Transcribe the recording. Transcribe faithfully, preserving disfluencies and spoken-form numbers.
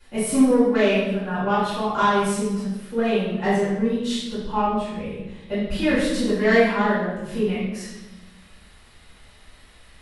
A single ray from that watchful eye seemed to flame as it reached the palm tree and pierced to the very heart of the phoenix.